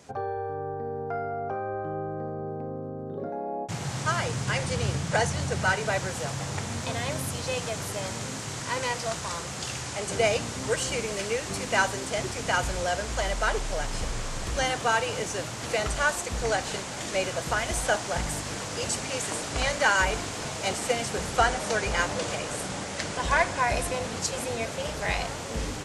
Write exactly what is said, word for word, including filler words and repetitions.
Hi, I'm Janine, President of Body by Brazil. And I'm C J Gibson. I'm Angela Fong. And today, we're shooting the new two thousand ten two thousand eleven Planet Body collection. Planet Body is a fantastic collection made of the finest Sufflex. Each piece is hand-dyed and finished with fun and flirty appliques. The hard part is going to be choosing your favorite.